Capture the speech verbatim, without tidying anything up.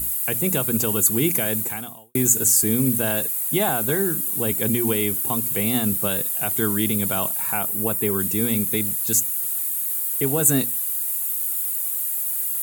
I think up until this week, I'd kind of always assumed that, yeah, they're like a new wave punk band, but after reading about how what they were doing, they just, it wasn't,